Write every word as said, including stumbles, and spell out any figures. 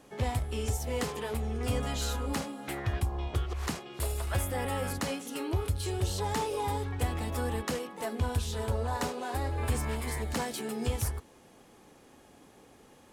Да и с ветром не дышу. Постараюсь быть ему чужая, та, которой быть давно желала. Не смеюсь, не плачу, не скучаю.